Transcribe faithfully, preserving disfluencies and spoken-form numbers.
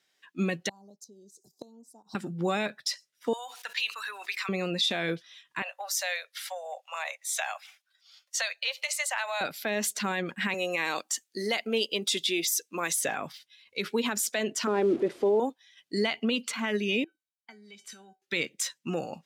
modalities, things that have worked for the people who will be coming on the show and also for myself. So if this is our first time hanging out, let me introduce myself. If we have spent time before, let me tell you a little bit more.